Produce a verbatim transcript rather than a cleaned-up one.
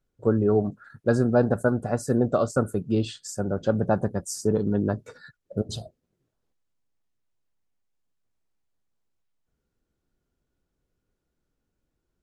كل يوم. لازم بقى انت فاهم تحس ان انت اصلا في الجيش، السندوتشات بتاعتك هتتسرق منك. مش